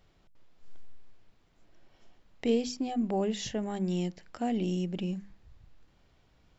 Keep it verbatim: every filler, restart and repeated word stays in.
песня больше монет колибри